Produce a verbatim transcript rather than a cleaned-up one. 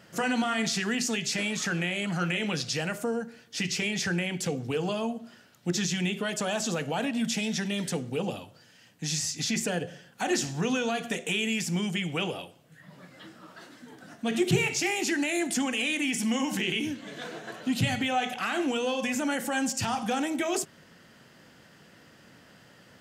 Friend of mine, she recently changed her name. Her name was Jennifer. She changed her name to Willow, which is unique, right? So I asked her, like, why did you change your name to Willow? And she, she said, I just really like the eighties movie Willow. I'm like, you can't change your name to an eighties movie. You can't be like, I'm Willow. These are my friends Top Gun and Ghost.